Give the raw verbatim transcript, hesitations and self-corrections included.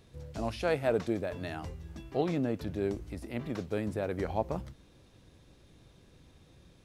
And I'll show you how to do that now. All you need to do is empty the beans out of your hopper.